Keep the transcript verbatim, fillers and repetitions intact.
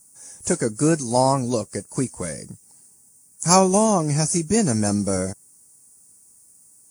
took a good long look at Queequeg. "How long hath he been a member?"